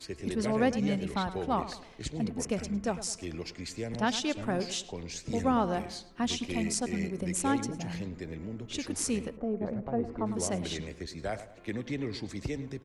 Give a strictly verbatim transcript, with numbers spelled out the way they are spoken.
It was already nearly five o'clock, and it was getting dusk. But as she approached, or rather, as she came suddenly within sight of them, she could see that they were in close conversation.